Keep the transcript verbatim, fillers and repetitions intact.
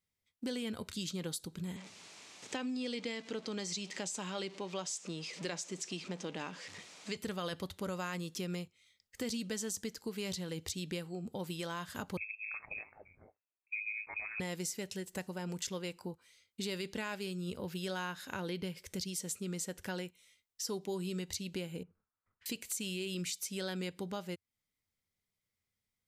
byly jen obtížně dostupné. Tamní lidé proto nezřídka sahali po vlastních drastických metodách, vytrvale podporováni těmi, kteří beze zbytku věřili příběhům o vílách a pod... Ne vysvětlit takovému člověku, že vyprávění o vílách a lidech, kteří se s nimi setkali, jsou pouhými příběhy. Fikcí, jejímž cílem je pobavit.